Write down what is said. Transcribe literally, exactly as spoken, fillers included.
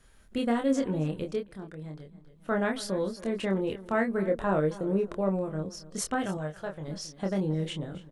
Be that as it may, it did comprehend it. For in our souls there germinate far greater powers than we poor mortals, despite all our cleverness, have any notion of.